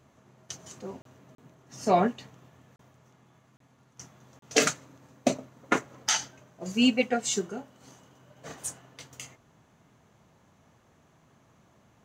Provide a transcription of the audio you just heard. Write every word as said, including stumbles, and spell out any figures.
तो salt, a wee bit of sugar,